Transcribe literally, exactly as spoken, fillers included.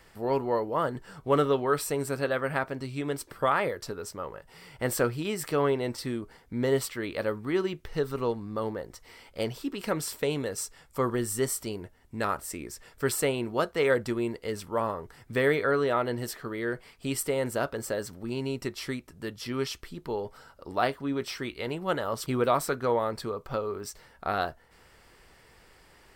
World War One, one of the worst things that had ever happened to humans prior to this moment. And so he's going into ministry at a really pivotal moment, and he becomes famous for resisting Nazis, for saying what they are doing is wrong. Very early on in his career, he stands up and says, we need to treat the Jewish people like we would treat anyone else. He would also go on to oppose uh,